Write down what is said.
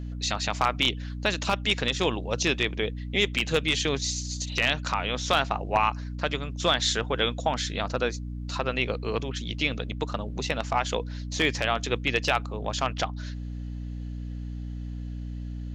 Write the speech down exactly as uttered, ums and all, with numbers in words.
想想发币，但是它币肯定是有逻辑的，对不对？因为比特币是用显卡用算法挖，它就跟钻石或者跟矿石一样，它的它的那个额度是一定的，你不可能无限的发售，所以才让这个币的价格往上涨。